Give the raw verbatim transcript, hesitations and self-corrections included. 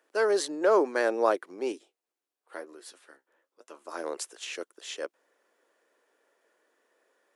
"There is no man like me," cried Lucifer, with a violence that shook the ship.